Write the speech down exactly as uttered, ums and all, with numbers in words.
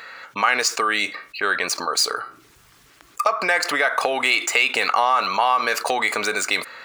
minus three here against Mercer. Up next, we got Colgate taking on Monmouth. Colgate comes in this game